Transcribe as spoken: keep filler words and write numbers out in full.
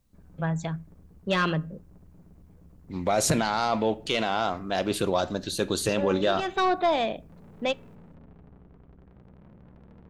बस जा, यहाँ मत बोल। बस ना, बोक के ना। मैं भी शुरुआत में तुझसे गुस्से में बोल ये गया। कैसा होता है? नहीं।